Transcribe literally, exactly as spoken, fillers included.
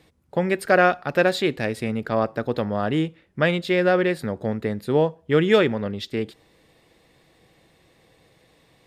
今月から新しい体制に変わったこともあり、毎日 エーダブリューエス のコンテンツをより良いものにしていき